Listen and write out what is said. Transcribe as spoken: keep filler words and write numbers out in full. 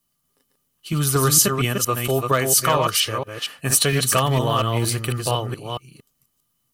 He was the recipient of a Fulbright scholarship and studied gamelan music in Bali.